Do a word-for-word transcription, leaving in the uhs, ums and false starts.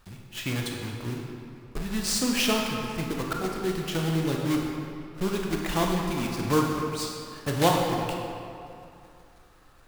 She answered meekly, "But it is so shocking to think of a cultivated gentleman like you, herded with common thieves and murderers, and locked in